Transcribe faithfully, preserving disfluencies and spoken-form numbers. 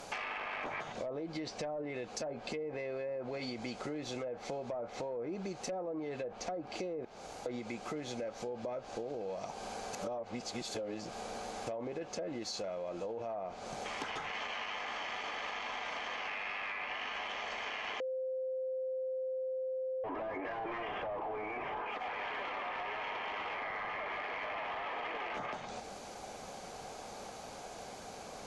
Well, he'd just tell you to take care there where you be cruising that four by four. He'd be telling you to take care where you be cruising that four by four. Oh, Whiskey Stories told me to tell you so. Aloha.